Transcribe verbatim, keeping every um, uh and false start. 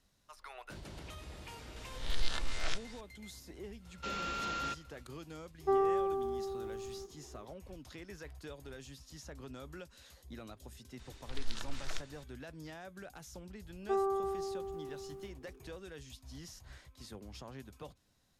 Bonjour à tous, Éric Dupond-Moretti en visite à Grenoble. Hier, le ministre de la Justice a rencontré les acteurs de la justice à Grenoble. Il en a profité pour parler des ambassadeurs de l'amiable, assemblée de neuf professeurs d'université et d'acteurs de la justice qui seront chargés de porter